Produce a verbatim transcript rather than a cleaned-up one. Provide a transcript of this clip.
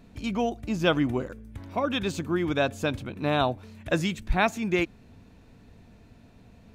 Eagle is everywhere. Hard to disagree with that sentiment now, as each passing day